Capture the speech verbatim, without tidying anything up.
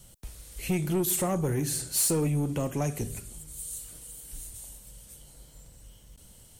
He grew strawberries so you would not like it.